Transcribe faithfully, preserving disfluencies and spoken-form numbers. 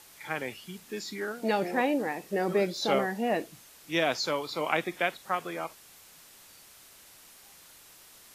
kind of heat this year. No train wreck, no big so, summer hit. Yeah, so so I think that's probably up